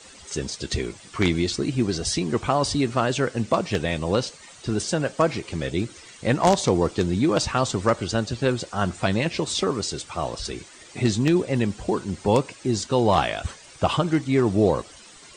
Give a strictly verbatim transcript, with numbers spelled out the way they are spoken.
Institute. Previously, he was a senior policy advisor and budget analyst to the Senate Budget Committee and also worked in the U S House of Representatives on financial services policy. His new and important book is Goliath, The Hundred-Year War,